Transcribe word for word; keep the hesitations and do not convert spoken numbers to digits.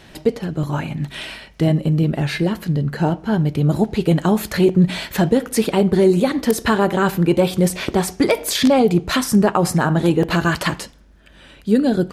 bitter bereuen, denn in dem erschlaffenden Körper mit dem ruppigen Auftreten verbirgt sich ein brillantes Paragraphengedächtnis, das blitzschnell die passende Ausnahmeregel parat hat. Jüngere